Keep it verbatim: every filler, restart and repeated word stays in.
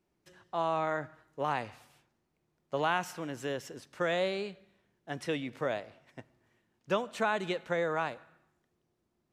our life. The last one is this, is pray until you pray. Don't try to get prayer right.